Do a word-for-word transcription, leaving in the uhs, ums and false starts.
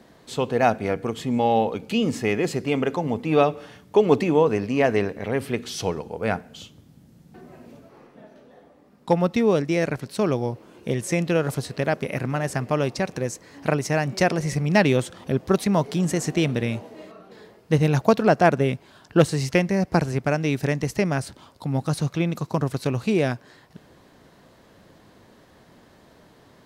Reflexoterapia el próximo quince de septiembre con motivo, con motivo del Día del Reflexólogo. Veamos. Con motivo del Día del Reflexólogo, el Centro de Reflexoterapia Hermana de San Pablo de Chartres realizarán charlas y seminarios el próximo quince de septiembre. Desde las cuatro de la tarde, los asistentes participarán de diferentes temas, como casos clínicos con reflexología,